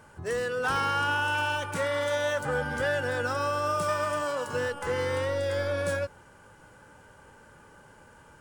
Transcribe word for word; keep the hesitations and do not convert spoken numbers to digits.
They like every minute of the day.